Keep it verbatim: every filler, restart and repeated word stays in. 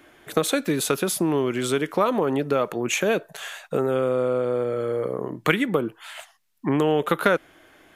на сайт, и, соответственно, ну, за рекламу они, да, получают э, прибыль, но какая